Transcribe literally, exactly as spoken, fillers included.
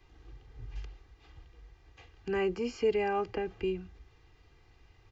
найди сериал топи